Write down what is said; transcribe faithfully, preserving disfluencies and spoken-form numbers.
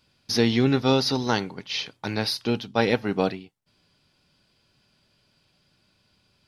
It is a universal language understood by everybody.